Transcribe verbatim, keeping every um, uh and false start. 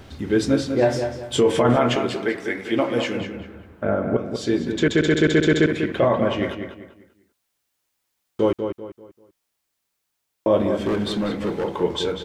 your business. Yes. So financial is a big thing. If you're not measuring, um, well, see, the two, two, two, two, two, two, if you can't measure your body, the famous American football coach said,